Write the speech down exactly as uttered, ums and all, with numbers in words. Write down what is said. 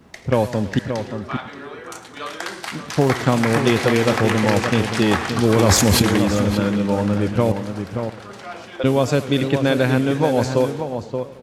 prata om tid. Folk kan nog leta reda på de avsnitt i våra små civila när det var när vi pratade. Oavsett vilket när det här nu var så